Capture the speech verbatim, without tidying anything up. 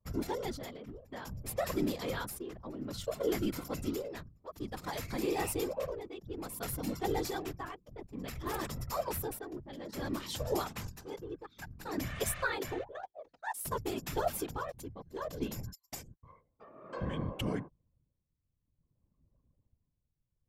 مثلجة لذيذة. استخدمي أي عصير أو المشروب الذي تفضلينه، وفي دقائق قليلة سيكون لديك مصاصة مثلجة متعددة النكهات أو مصاصة مثلجة محشوة لذيذة حقا. اصنعي الحلول الخاصة بك. دولسي بارتي بوبلارلي من توي